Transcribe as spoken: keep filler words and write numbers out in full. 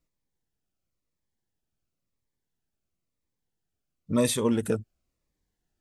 ماشي قول لي كده.